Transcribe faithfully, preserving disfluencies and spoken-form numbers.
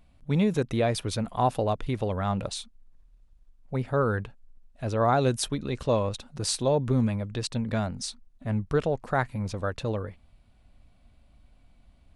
We knew that the ice was in awful upheaval around us. We heard, as our eyelids sweetly closed, the slow booming of distant guns and brittle crackings of artillery.